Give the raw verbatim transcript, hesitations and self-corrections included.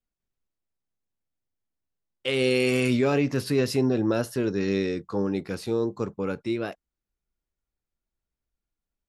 Eh, yo ahorita estoy haciendo el máster de comunicación corporativa.